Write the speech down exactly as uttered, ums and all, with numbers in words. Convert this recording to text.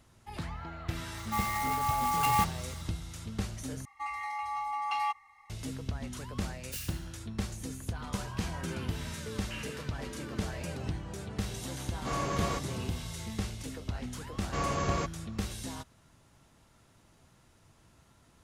Take a bite, take a bite. It's a sour candy. Take a bite, take a bite. It's a sour candy. Take a bite, take a bite.